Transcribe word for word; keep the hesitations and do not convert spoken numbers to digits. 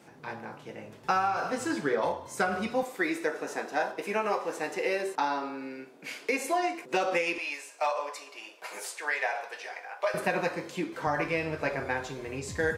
I'm not kidding. Uh, this is real. Some people freeze their placenta. If you don't know what placenta is, um, it's like the baby's O O T D straight out of the vagina. But instead of like a cute cardigan with like a matching mini skirt,